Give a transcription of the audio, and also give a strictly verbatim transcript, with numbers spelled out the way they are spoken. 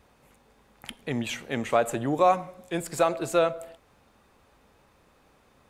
im, im Schweizer Jura. Insgesamt ist er